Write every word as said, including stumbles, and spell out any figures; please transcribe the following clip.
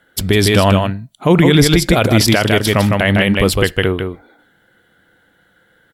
based, based on, on how realistic, how realistic are these targets, targets from timeline perspective. perspective.